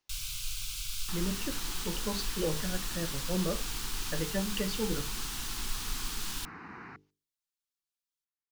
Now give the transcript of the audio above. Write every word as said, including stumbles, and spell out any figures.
Les mots turcs sont transcrits en caractères romains avec l'indication de leur titre.